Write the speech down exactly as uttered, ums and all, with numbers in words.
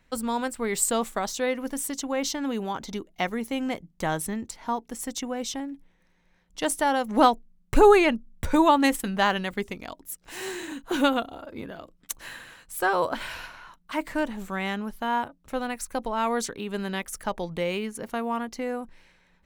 Those moments where you're so frustrated with a situation that we want to do everything that doesn't help the situation. Just out of, well, pooey and poo on this and that and everything else. You know. So I could have ran with that for the next couple hours or even the next couple days if I wanted to.